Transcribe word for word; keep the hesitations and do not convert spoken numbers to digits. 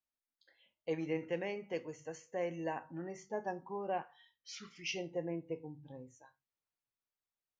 Evidentemente questa stella non è stata ancora sufficientemente compresa.